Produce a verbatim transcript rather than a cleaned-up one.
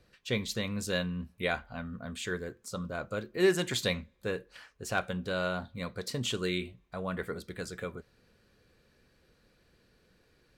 change things. And yeah, I'm I'm sure that some of that, but it is interesting that this happened. Uh, you know, potentially, I wonder if it was because of COVID.